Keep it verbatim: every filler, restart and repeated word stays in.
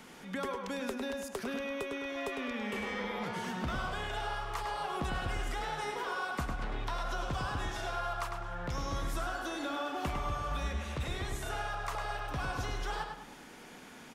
your business clean. Mom it up, oh, daddy's getting hot at the body shop, doing something unholy. He's so back while she dropped.